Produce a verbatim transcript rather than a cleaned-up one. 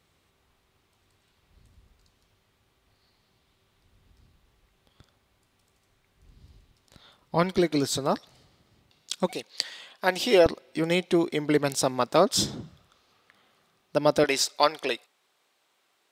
On click listener. Okay, and here you need to implement some methods. The method is on click.